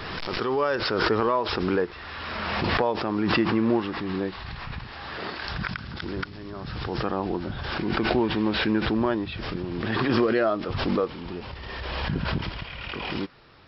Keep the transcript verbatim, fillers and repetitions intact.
Отрывается, отыгрался, блядь. Упал там, лететь не может, блядь. Блядь, гонялся полтора года. Вот такой вот у нас сегодня туманищик, блядь, без вариантов, куда тут, блядь.